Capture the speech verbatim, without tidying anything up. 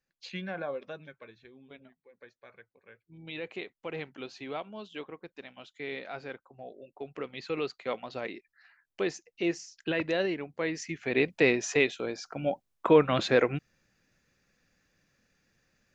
China, la verdad, me parece un muy Bueno, buen país para recorrer. mira que, por ejemplo, si vamos, yo creo que tenemos que hacer como un compromiso los que vamos a ir. Pues es la idea de ir a un país diferente, es eso, es como conocer